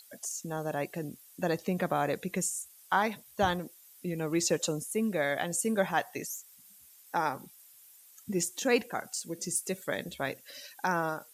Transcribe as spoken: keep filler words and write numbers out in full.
words now that I can, that I think about it, because I've done, you know, research on Singer, and Singer had this, um, these trade cards, which is different, right? Uh,